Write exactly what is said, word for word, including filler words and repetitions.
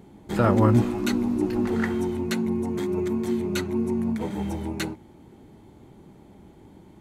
That one.